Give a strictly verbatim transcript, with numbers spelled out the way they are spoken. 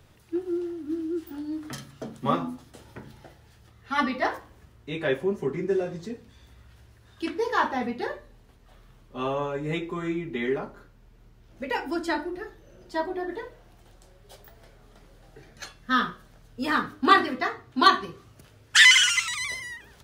माँ। हाँ बेटा। एक आईफोन फोर्टीन दिला दीजिए। कितने का आता है बेटा? आ, यही कोई डेढ़ लाख। बेटा वो चाकू उठा, चाकू उठा बेटा। हाँ यहाँ मार दे बेटा, मार दे।